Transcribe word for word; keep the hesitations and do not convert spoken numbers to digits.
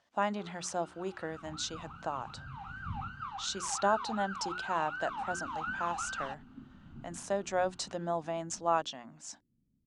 finding herself weaker than she had thought. She stopped an empty cab that presently passed her, and so drove to the Milvains' lodgings.